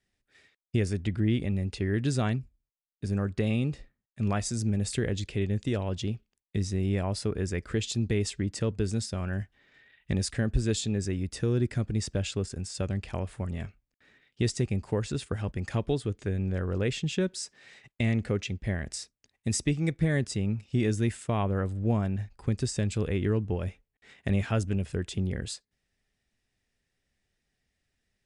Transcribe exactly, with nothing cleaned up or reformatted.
He has a degree in interior design, is an ordained and licensed minister educated in theology, is a, he also is a Christian-based retail business owner, and his current position is a utility company specialist in Southern California. He has taken courses for helping couples within their relationships and coaching parents. And speaking of parenting, he is the father of one quintessential eight-year-old boy and a husband of thirteen years.